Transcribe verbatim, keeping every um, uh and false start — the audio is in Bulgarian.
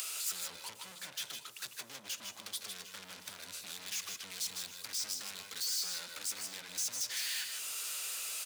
Как че тук, като гледаш малко доста елементарен, нещо, което ние сме пресъздали през, през ранния ренесанс.